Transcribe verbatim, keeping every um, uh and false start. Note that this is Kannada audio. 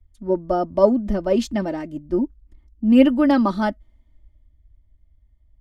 ಒಬ್ಬ ಬೌದ್ಧ ವೈಷ್ಣವರಾಗಿದ್ದು, ನಿರ್ಗುಣ ಮಹಾತ್